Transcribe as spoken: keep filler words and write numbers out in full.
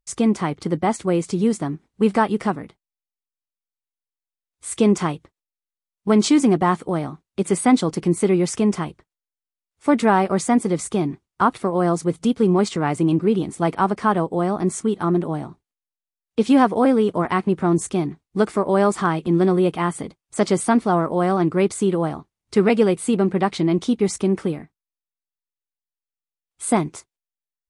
skin type to the best ways to use them, we've got you covered. Skin type. When choosing a bath oil, it's essential to consider your skin type. For dry or sensitive skin, opt for oils with deeply moisturizing ingredients like avocado oil and sweet almond oil. If you have oily or acne-prone skin, look for oils high in linoleic acid, such as sunflower oil and grapeseed oil, to regulate sebum production and keep your skin clear. Scent.